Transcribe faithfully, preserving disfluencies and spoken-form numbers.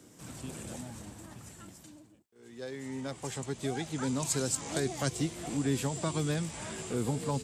Il y a eu une approche un peu théorique et maintenant c'est l'aspect pratique où les gens par eux-mêmes vont planter.